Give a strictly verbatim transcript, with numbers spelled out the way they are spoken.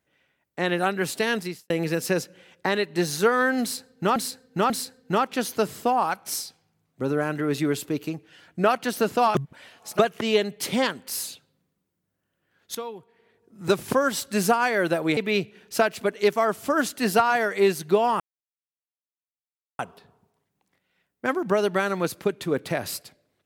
and it understands these things. It says, and it discerns not, not, not just the thoughts, Brother Andrew, as you were speaking, not just the thoughts, but the intents. So the first desire that we may be such, but if our first desire is God, remember Brother Branham was put to a test.